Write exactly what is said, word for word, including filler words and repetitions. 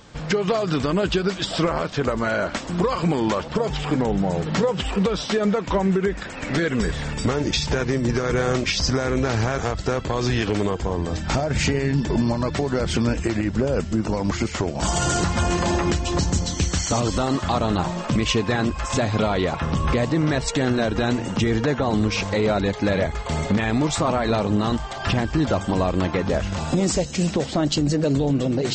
Gözaltıdana gedib istirahat eləməyə buraxmırlar, propuskun olmalıdır. Propuskuda istəyəndə kombirik vermir. Mən istədiyim idarənin işçilərində hər həftə pazı yığımını aparırlar. Hər şeyin monopoliyasını eləyiblər, büyük qalmışı soğan. Dağdan arana, meşədən səhraya, qədim məskənlərdən geridə qalmış əyalətlərə, məmur saraylarından kəndli daxmalarına qədər. min səkkiz yüz doxsan ikinci ildə Londonda